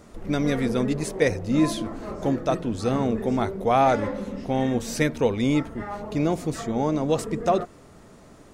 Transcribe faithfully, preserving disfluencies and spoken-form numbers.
Na minha visão de desperdício, como Tatuzão, como Aquário, como Centro Olímpico, que não funciona, o hospital